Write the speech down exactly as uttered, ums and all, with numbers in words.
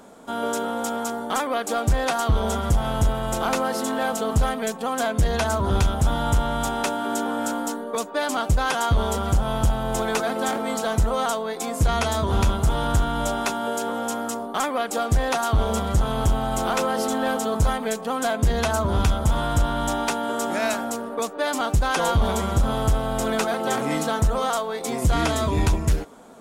Un roi doit me là-haut. Un roi s'il lève au camion, la met là-haut. Propé ma cara-haut. For the right time means I know how we inside là-haut. Un roi doit me là-haut. Un roi s'il lève au camion, la met là-haut. Propé ma cara-haut. For the right time means I know how we inside là-haut.